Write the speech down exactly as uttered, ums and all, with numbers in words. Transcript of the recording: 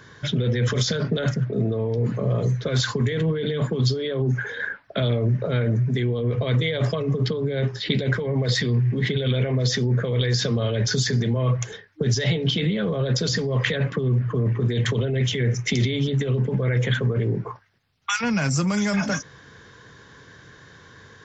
د دې فرصت نه نو تاسو ډیر ویلې خو زه یو د عادي افغان په توګه هیله کوم چې هیله لرم چې وکولای شم هغه څه د ما په ذهن کې دی او هغه څه واقعیت په دې ټولنه کې تیریږي دغه په اړه کې خبرې وکړو. مننه زمونږ هم